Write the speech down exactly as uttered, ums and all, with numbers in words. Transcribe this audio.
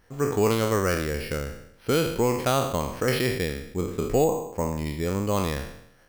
Recording of a radio show, first broadcast on Fresh F M, with support from New Zealand On Air.